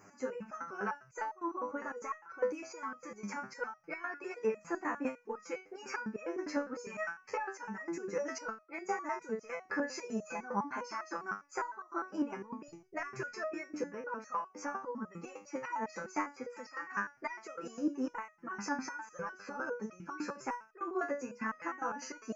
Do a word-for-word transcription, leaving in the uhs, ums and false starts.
就领饭盒了。小混混回到家和爹炫耀自己抢车，然而爹脸色大变，我去，你抢别人的车不行呀，非要抢男主角的车，人家男主角可是以前的王牌杀手呢。小混混一脸懵逼，男主这边准备报仇，小混混的爹却派了手下去刺杀他。男主以一敌百，马上杀死了所有的敌方手下。路过的警察看到了尸体，